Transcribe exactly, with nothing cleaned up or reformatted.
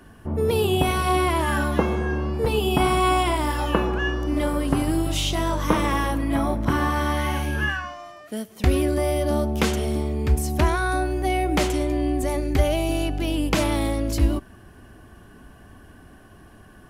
Meow, meow, no, you shall have no pie. The three little kittens found their mittens and they began to